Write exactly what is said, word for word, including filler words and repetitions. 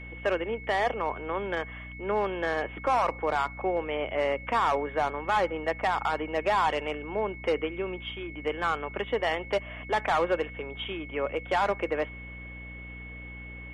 il Ministero dell'Interno non, non scorpora come eh, causa, non va ad, indaga- ad indagare nel monte degli omicidi dell'anno precedente la causa del femminicidio. È chiaro che deve essere